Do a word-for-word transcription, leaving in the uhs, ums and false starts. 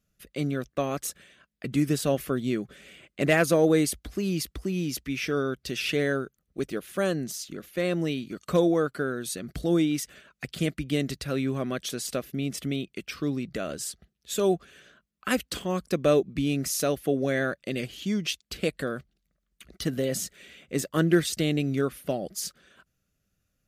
in your thoughts. I do this all for you. And as always, please, please be sure to share with your friends, your family, your coworkers, employees. I can't begin to tell you how much this stuff means to me. It truly does. So I've talked about being self-aware, and a huge ticker to this is understanding your faults.